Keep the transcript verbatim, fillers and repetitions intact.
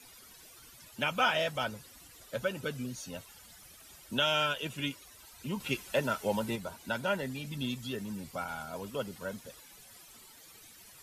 Na ba eba no e fa nipa dunsia na efiri U K ena wo modeba na Ghana ni bi na edi ani ni pa was do the prempe